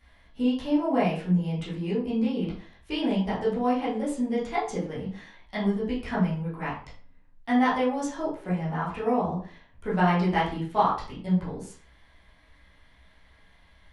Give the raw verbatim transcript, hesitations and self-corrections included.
He came away from the interview, indeed, feeling that the boy had listened attentively and with a becoming regret, and that there was hope for him after all, provided that he fought the impulse.